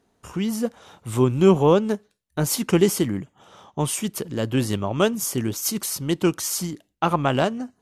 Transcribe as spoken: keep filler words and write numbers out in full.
détruisent vos neurones ainsi que les cellules. Ensuite, la deuxième hormone, c'est le six-méthoxyharmalane